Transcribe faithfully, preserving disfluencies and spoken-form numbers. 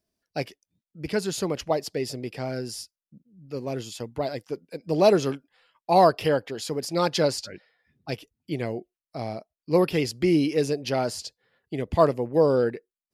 like, because there's so much white space and because the letters are so bright, like the, the letters are, are characters. So it's not just right. like, you know, uh, lowercase b isn't just, you know, part of a word.